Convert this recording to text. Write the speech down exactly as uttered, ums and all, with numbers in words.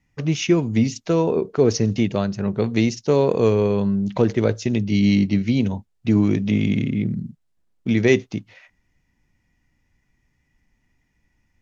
quattordici ho visto, che ho sentito, anzi non che ho visto, ehm, coltivazioni di, di vino, di, u- di ulivetti.